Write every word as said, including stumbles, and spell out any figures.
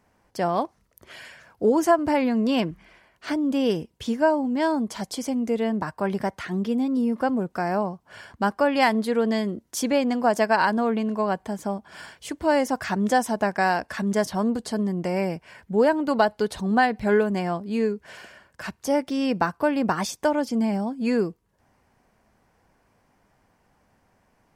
오삼팔육 님, 한디, 비가 오면 자취생들은 막걸리가 당기는 이유가 뭘까요? 막걸리 안주로는 집에 있는 과자가 안 어울리는 것 같아서 슈퍼에서 감자 사다가 감자전 부쳤는데 모양도 맛도 정말 별로네요. 유, 갑자기 막걸리 맛이 떨어지네요. 유.